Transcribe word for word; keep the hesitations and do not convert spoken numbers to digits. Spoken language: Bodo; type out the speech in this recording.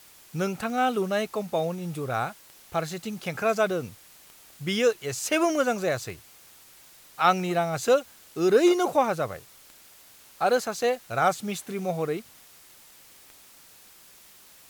नोंथाङा लुनाय कम्पाउन्ड इनजुरआ फारसेथिं खेंख्रा जादों, बेयो एसेबो मोजां जायासै! आंनि राङासो ओरैनो खहा जाबाय, आरो सासे राजमिस्त्री महरै!